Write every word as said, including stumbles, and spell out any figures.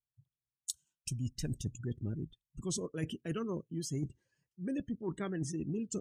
to be tempted to get married. Because, like, I don't know, you said, many people would come and say, Milton,